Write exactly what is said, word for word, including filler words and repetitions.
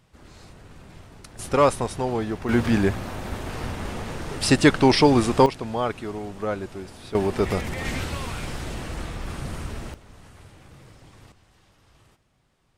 Страстно снова ее полюбили. Все те, кто ушел из-за того, что маркеру убрали, то есть все вот это.